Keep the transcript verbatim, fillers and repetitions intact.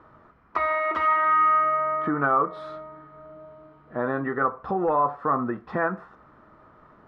two notes, and then you're going to pull off from the tenth